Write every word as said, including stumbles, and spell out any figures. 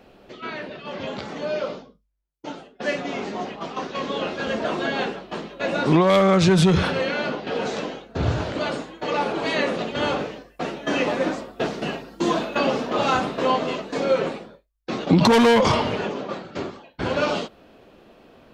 Gloire à Jésus. Nkolo.